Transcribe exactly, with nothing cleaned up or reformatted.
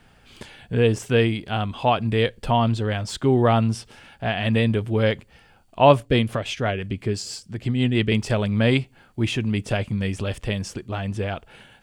There's the um, heightened times around school runs uh, and end of work. I've been frustrated because the community have been telling me we shouldn't be taking these left-hand slip lanes out.